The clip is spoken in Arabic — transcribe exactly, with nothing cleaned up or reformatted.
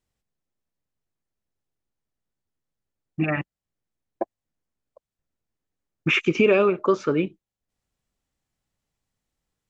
يعني مش كتير قوي القصة دي.